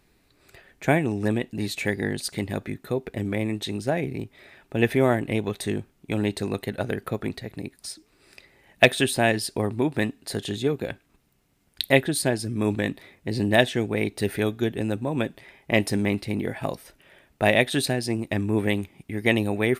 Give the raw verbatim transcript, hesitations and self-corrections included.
Trying to limit these triggers can help you cope and manage anxiety, but if you are unable to, you'll need to look at other coping techniques. Exercise or movement, such as yoga. Exercise and movement is a natural way to feel good in the moment and to maintain your health. By exercising and moving, you're getting away